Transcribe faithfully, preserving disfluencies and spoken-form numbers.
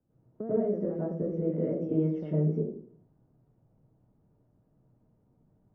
What is the fastest way to S B S Transit?